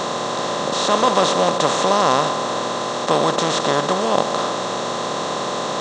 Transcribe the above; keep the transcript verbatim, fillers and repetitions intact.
Some of us want to fly, but we're too scared to walk.